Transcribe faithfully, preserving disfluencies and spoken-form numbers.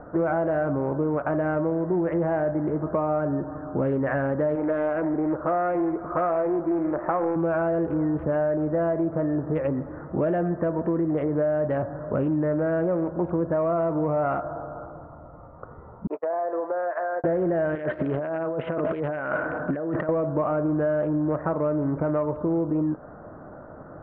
على موضوع على موضوعها بالإبطال، وإن عاد إلى أمر خارج حرم على الإنسان ذلك الفعل ولم تبطل العبادة وإنما ينقص ثوابها. مثال ما عاد إلى نفسها وشرطها: لو توضأ بماء محرم كمغصوب